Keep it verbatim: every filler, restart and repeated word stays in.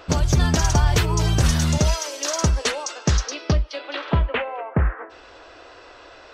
Точно говорю, ой, Лёха, Лёха, не потерплю подвох.